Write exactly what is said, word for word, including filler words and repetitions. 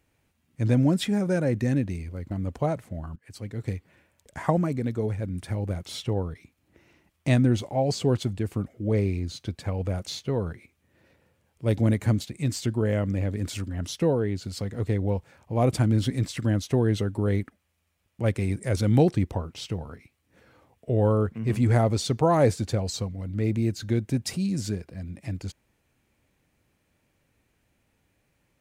And then once you have that identity, like on the platform, it's like, okay, how am I going to go ahead and tell that story? And there's all sorts of different ways to tell that story. Like when it comes to Instagram, they have Instagram stories. It's like, okay, well, a lot of times Instagram stories are great, like a, as a multi-part story. Or mm-hmm. if you have a surprise to tell someone, maybe it's good to tease it and, and to